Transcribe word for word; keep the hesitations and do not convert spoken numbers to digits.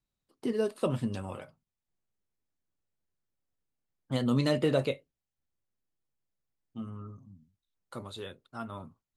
てるだけかもしんないもん、俺。いや、飲み慣れてるだけ。うん。かもしれん。あの、